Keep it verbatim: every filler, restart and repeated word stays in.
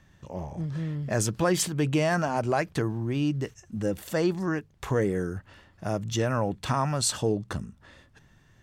all. Mm-hmm. As a place to begin, I'd like to read the favorite prayer of General Thomas Holcomb.